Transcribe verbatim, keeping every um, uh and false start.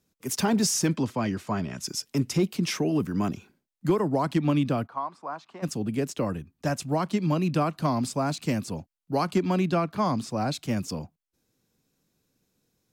It's time to simplify your finances and take control of your money. Go to rocketmoney.com slash cancel to get started. That's rocketmoney.com slash cancel. rocketmoney.com slash cancel.